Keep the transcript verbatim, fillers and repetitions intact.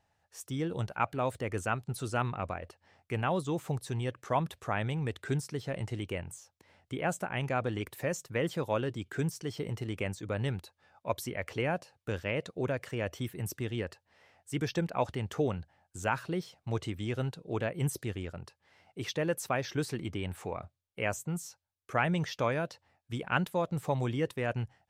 Stil und Ablauf der gesamten Zusammenarbeit. Genau so funktioniert Prompt Priming mit künstlicher Intelligenz. Die erste Eingabe legt fest, welche Rolle die künstliche Intelligenz übernimmt, ob sie erklärt, berät oder kreativ inspiriert. Sie bestimmt auch den Ton, sachlich, motivierend oder inspirierend. Ich stelle zwei Schlüsselideen vor. Erstens, Priming steuert, wie Antworten formuliert werden,